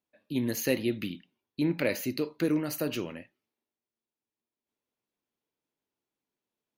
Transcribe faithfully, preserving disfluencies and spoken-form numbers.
in Serie B, in prestito per una stagione.